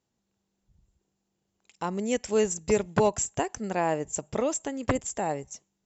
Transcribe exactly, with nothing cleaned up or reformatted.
а мне твой sberbox так нравится просто не представить